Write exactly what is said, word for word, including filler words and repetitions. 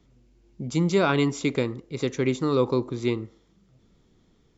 Ginger Onions Chicken IS A Traditional Local Cuisine